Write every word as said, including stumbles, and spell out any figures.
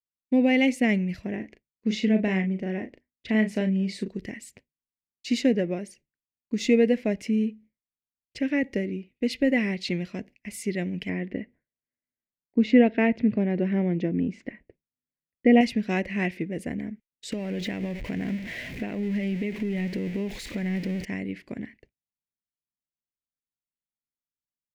موبایلش زنگ می‌خورد. گوشی را برمی‌دارد. چند ثانیه سکوت است. چی شده باز؟ گوشیو بده فاتی. چقدر داری؟ بهش بده هر چی میخواد. اسیرمون کرده. گوشی را قطع می‌کند و همانجا می‌ایستد. دلش می‌خواهد حرفی بزنم. سوال و جواب کنم و او هی بگوید و بغض کند و تعریف کند.